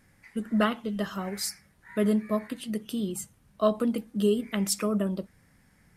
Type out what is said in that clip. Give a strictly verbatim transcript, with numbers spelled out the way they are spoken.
looked back at the house, but then pocketed the keys, opened the gate and strode down the